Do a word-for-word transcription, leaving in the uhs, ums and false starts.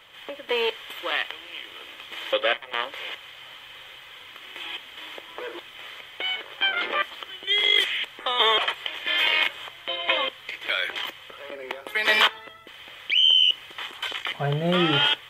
The sweat. So that now. I need